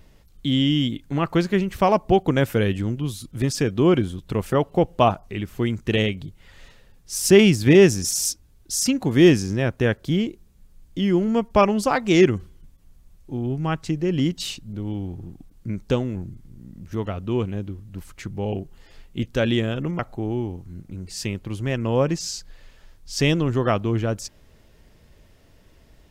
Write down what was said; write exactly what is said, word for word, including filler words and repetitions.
E uma coisa que a gente fala pouco, né, Fred? Um dos vencedores, o troféu Copa, ele foi entregue seis vezes, cinco vezes, né, até aqui, e uma para um zagueiro, o Matej de Ligt, do então jogador, né, do, do futebol italiano, marcou em centros menores, sendo um jogador já de...